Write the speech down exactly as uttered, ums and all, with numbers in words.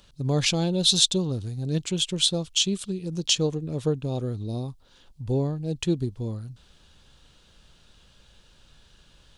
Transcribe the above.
The Marchioness is still living, and interests herself chiefly in the children of her daughter-in-law, born and to be born.